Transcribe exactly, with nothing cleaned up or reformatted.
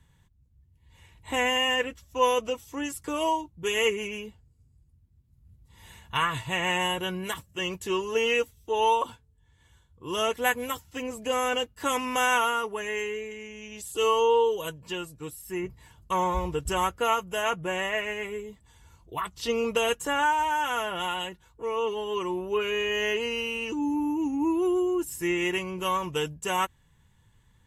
Headed for the Frisco Bay. I had a nothing to live for. Look like nothing's gonna come my way. So I just go sit on the dock of the bay, watching the tide roll away. Ooh, sitting on the dock.